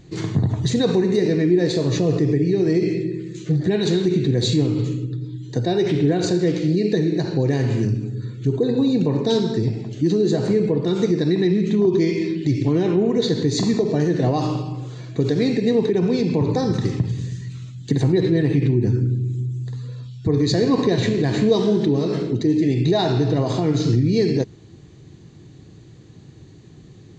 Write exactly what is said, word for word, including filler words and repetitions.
Es una política que Memir ha desarrollado este periodo de un plan nacional de escrituración. Tratar de escriturar cerca de quinientas viviendas por año, lo cual es muy importante y es un desafío importante que también Memir tuvo que disponer rubros específicos para este trabajo. Pero también entendemos que era muy importante que las familias tuvieran escritura, porque sabemos que la ayuda mutua, ustedes tienen claro, ustedes trabajaron en sus viviendas.